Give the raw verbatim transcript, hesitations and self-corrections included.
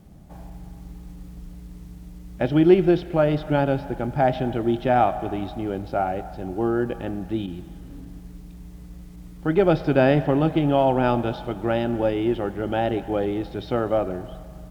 As we leave this place, grant us the compassion to reach out with these new insights in word and deed. Forgive us today for looking all around us for grand ways or dramatic ways to serve others.